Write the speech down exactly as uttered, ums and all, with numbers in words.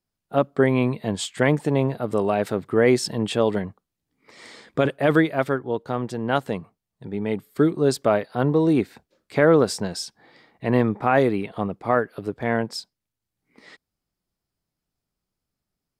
upbringing, and strengthening of the life of grace in children. But every effort will come to nothing and be made fruitless by unbelief, carelessness, and impiety on the part of the parents.